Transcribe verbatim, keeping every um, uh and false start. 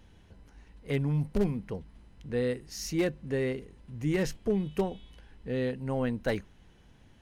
en un punto de, siete, de diez punto noventa y